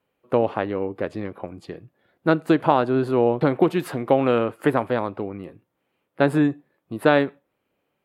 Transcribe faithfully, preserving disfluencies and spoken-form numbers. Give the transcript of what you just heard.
都还有改进的空间。那最怕的就是说，可能过去成功了非常非常多年，但是你在